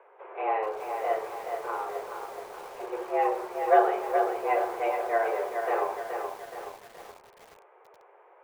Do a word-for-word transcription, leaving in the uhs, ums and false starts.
And, and, and, um, and you can't, really, really can't take care of yourself.